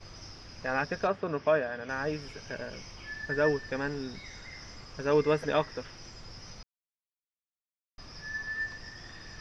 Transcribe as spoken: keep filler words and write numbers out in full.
يعني على كده اصلا رفيع، يعني انا عايز آه، ازود كمان، ازود وزني اكتر.